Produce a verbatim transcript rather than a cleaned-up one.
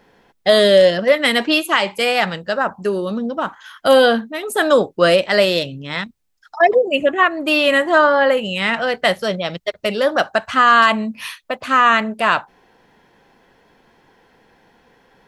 เออเพราะฉะนั้นนะพี่ชายเจ้อะมันก็แบบดูแล้วมันก็บอกเออแม่งสนุกเว้ยอะไรอย่างเงี้ยเอ้ยทีนี้เขาทำดีนะเธออะไรอย่างเงี้ยเออแต่ส่วนใหญ่มันจะเป็นเรื่องแบบประธานประธานกับ